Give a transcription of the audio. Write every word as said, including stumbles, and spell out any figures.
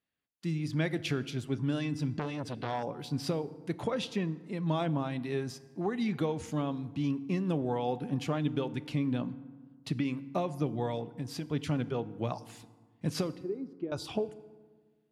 these mega churches with millions and billions of dollars. And so the question in my mind is, where do you go from being in the world and trying to build the kingdom to being of the world and simply trying to build wealth? And so today's guest, hope